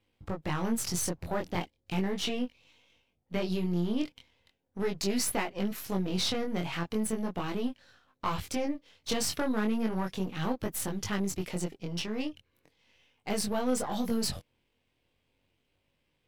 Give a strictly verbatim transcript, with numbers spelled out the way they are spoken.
balance to support that energy that you need, reduce that inflammation that happens in the body, often just from running and working out, but sometimes because of injury, as well as all those